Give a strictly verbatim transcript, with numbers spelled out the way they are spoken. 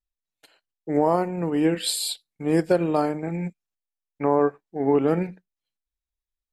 One wears neither linen nor woolen.